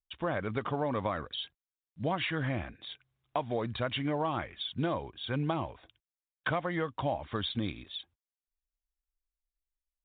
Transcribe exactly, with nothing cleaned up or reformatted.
spread of the coronavirus. Wash your hands. Avoid touching your eyes, nose, and mouth. Cover your cough or sneeze.